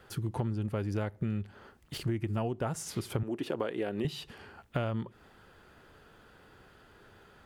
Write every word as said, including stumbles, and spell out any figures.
zugekommen sind, weil sie sagten, ich will genau das, das vermute ich aber eher nicht. Ähm,